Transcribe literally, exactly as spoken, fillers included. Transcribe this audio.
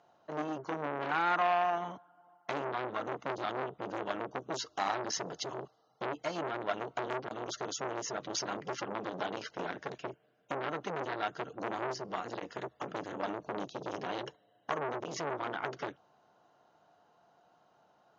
को naro ay man walu po jamu po walu ko us आग से बचाओ यानी ऐ ईमान वालों अल्लाह ताला उसके रसूल सल्लल्लाहु की फरमाबरदारी इख्तियार करके इमारतें बजा लाकर गुनाहों से बाज रहकर अपने घर वालों को नेकी की हिदायत और नबी से मुमानअत कर